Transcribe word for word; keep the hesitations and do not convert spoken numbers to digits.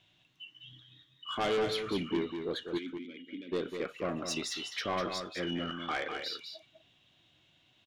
Hires Food Bureau was created by Philadelphia pharmacist Charles Elmer Hires.